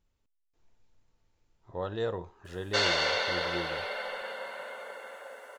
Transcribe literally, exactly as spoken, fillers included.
валеру желейного медведя